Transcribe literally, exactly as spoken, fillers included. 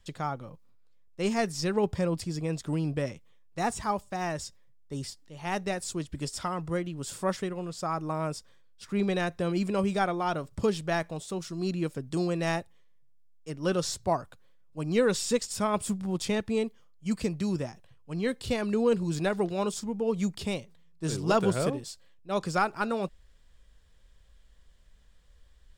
Chicago. They had zero penalties against Green Bay. That's how fast they they had that switch, because Tom Brady was frustrated on the sidelines, screaming at them. Even though he got a lot of pushback on social media for doing that, it lit a spark. When you're a six-time Super Bowl champion, you can do that. When you're Cam Newton, who's never won a Super Bowl, you can't. There's Wait, levels the to this. No, because I, I know